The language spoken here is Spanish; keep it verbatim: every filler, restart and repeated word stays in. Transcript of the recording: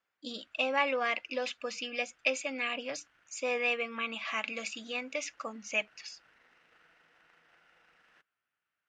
y evaluar los posibles escenarios, se deben manejar los siguientes conceptos.